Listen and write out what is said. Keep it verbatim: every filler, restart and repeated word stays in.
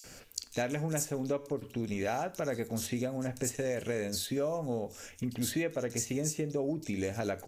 darles una segunda oportunidad para que consigan una especie de redención o inclusive para que sigan siendo útiles a la